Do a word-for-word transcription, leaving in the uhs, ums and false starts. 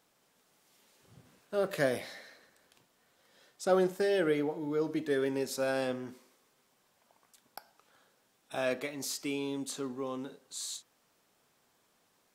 Okay, so in theory what we will be doing is um, uh, getting Steam to run